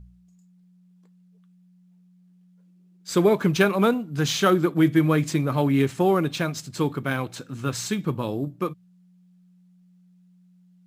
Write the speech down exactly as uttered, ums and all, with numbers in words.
So welcome, gentlemen, the show that we've been waiting the whole year for, and a chance to talk about the Super Bowl. But